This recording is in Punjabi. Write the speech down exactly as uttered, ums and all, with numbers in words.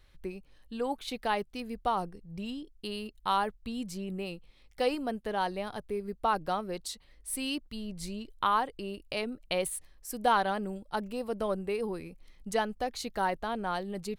ਤੇ ਲੋਕ ਸ਼ਿਕਾਇਤ ਵਿਭਾਗ ਡੀ ਏ ਆਰ ਪੀ ਜੀ ਨੇ ਕਈ ਮੰਤਰਾਲਿਆਂ ਅਤੇ ਵਿਭਾਗਾਂ ਵਿੱਚ ਸੀ ਪੀ ਜੀ ਆਰ ਏ ਐੱਮ ਐੱਸ ਸੁਧਾਰਾਂ ਨੂੰ ਅੱਗੇ ਵਧਾਉਂਦੇ ਹੋਏ ਜਨਤਕ ਸ਼ਿਕਾਇਤਾਂ ਨਾਲ ਨਜਿੱਠਣ